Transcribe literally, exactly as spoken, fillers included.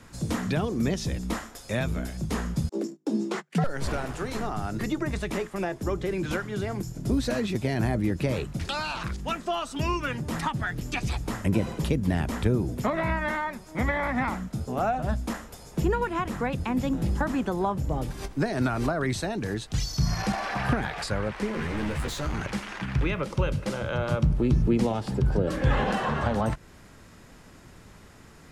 Don't miss it, ever. First on Dream On. Could you bring us a cake from that rotating dessert museum? Who says you can't have your cake? Ah! One false move and Tupper gets it. And get kidnapped, too. What? Huh? You know what had a great ending? Herbie the Love Bug. Then on Larry Sanders, cracks are appearing in the facade. We have a clip. Uh, we, we lost the clip. I like